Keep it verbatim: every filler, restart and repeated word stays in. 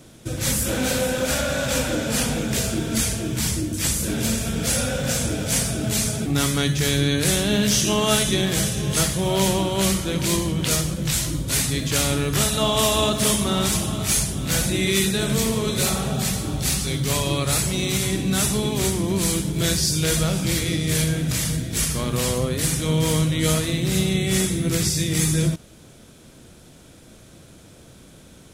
نمک عشق اگه نخورده بودم، اگه کربلا تو من ندیده بودم، روزگارم این نبود مثل بقیه، کارای دنیاییم رسیده